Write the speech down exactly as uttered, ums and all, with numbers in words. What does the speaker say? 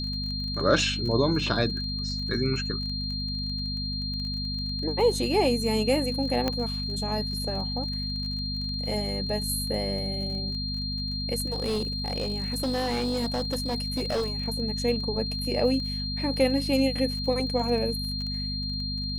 مبقاش الموضوع مش عادل، بس هي دي المشكلة. ماشي، جايز يعني جايز يكون كلامك صح، مش عارف الصراحة. آه بس آه اسمه ايه، يعني حاسه انها يعني هتقعد تسمع كتير قوي، يعني حاسه انك شايل جواك كتير قوي، واحنا مكناش يعني غير في بوينت واحده بس.